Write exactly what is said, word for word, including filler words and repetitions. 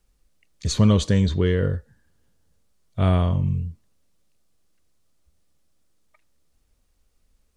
it's one of those things where um,